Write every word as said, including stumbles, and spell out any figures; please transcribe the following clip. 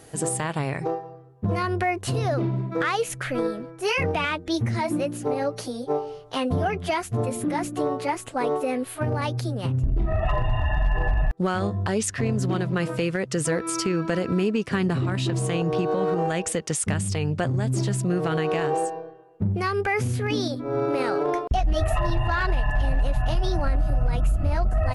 as a satire. Number two, ice cream. They're bad because it's milky, and you're just disgusting just like them for liking it. Well, ice cream's one of my favorite desserts too, but it may be kinda harsh of saying people who likes it disgusting, but let's just move on, I guess. Number three, milk. It makes me vomit, and if anyone who likes milk